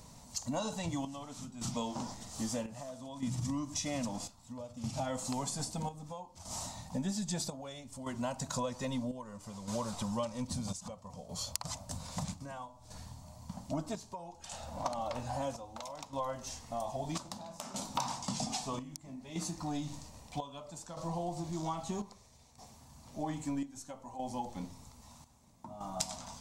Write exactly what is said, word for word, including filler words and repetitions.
Another thing you will notice with this boat is that it has all these groove channels throughout the entire floor system of the boat. And this is just a way for it not to collect any water and for the water to run into the scupper holes. Now, with this boat, uh, it has a large, large uh, holding capacity. So you can basically plug up the scupper holes if you want to, or you can leave the scupper holes open. Uh,